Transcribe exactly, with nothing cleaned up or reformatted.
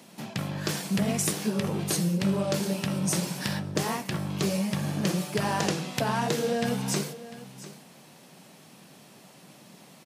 Mexico to New Orleans and back again. I got a bottle of tequila.